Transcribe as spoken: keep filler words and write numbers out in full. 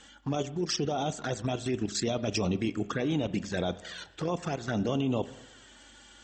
مجبور شده است از مرز روسیه به جانب اوکراین بگذرد تا فرزندان ناب